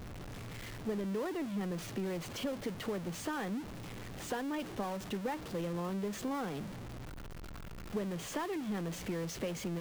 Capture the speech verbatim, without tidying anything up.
When the northern hemisphere is tilted toward the sun, sunlight falls directly along this line. When the southern hemisphere is facing the